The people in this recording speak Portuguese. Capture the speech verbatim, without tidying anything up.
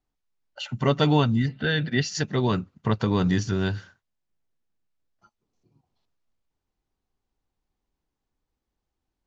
Acho que o protagonista ele deixa de ser progon- protagonista, né?